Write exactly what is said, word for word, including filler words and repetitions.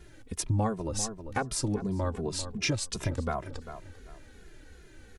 It's marvelous, absolutely marvelous, just to think about it.